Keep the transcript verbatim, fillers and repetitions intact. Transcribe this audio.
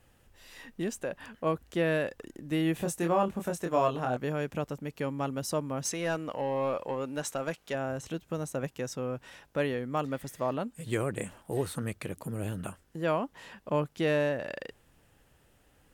Just det. Och eh, det är ju festival på festival här. Vi har ju pratat mycket om Malmö sommarscen och, och nästa vecka, slut på nästa vecka så börjar ju Malmöfestivalen. Gör det. Och så mycket det kommer att hända. Ja, och eh,